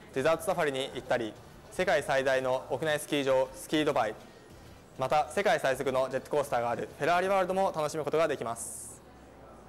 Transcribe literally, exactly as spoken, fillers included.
デザートサファリに行ったり、世界最大の屋内スキー場スキードバイ、また世界最速のジェットコースターがあるフェラーリワールドも楽しむことができます。